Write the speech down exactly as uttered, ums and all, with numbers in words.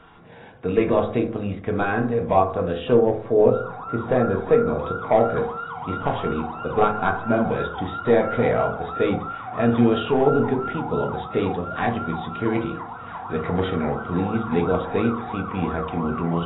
The Lagos State Police Command embarked on a show of force to send a signal to culprits, especially the Black Axe members, to steer clear of the state and to assure the good people of the state of adequate security. The Commissioner of Police, Lagos State, C P Hakeem Odumosu,